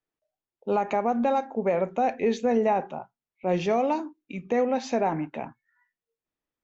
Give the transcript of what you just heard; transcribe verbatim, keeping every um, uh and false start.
L'acabat de la coberta és de llata, rajola i teula ceràmica.